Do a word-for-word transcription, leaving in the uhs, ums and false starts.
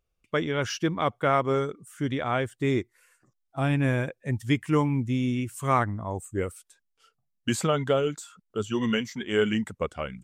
bei ihrer Stimmabgabe für die AfD. Eine Entwicklung, die Fragen aufwirft. Bislang galt, dass junge Menschen eher linke Parteien